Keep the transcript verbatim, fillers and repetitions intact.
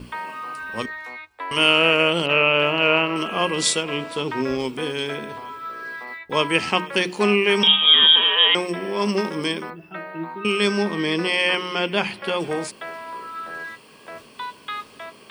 ومن أرسلته به وبحق كل ومؤمن كل مؤمن مدحته